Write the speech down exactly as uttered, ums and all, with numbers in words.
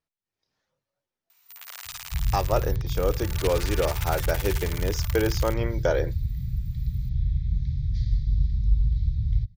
اول انتشارات گازی را هر دهه به نصف برسانیم. در